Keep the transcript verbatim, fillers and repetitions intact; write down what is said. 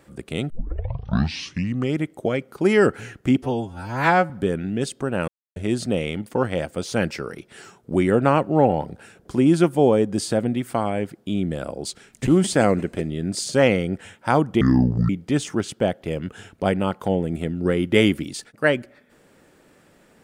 the king. He made it quite clear people have been mispronouncing his name for half a century. We are not wrong. Please avoid the seventy-five emails to Sound Opinions saying how dare we disrespect him by not calling him Ray Davies. Greg,